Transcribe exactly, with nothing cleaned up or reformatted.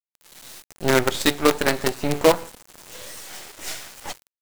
En el versículo treinta y cinco